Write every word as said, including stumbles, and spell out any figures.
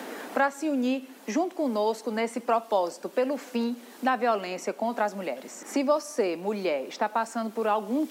para se unir junto conosco nesse propósito pelo fim da violência contra as mulheres. Se você, mulher, está passando por algum